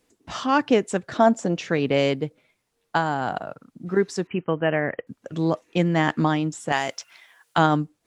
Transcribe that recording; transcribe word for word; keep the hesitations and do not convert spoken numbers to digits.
pockets of concentrated uh, groups of people that are l- in that mindset. Um,